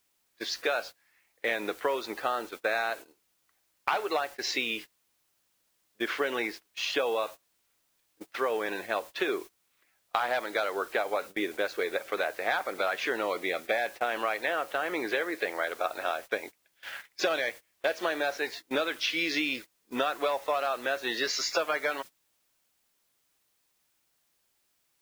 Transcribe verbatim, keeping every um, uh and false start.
discuss, and the pros and cons of that. I would like to see the friendlies show up and throw in and help too. I haven't got it worked out what would be the best way that, for that to happen, but I sure know it would be a bad time right now. Timing is everything right about now, I think. So anyway, that's my message. Another cheesy, not well thought out message. Just the stuff I got in my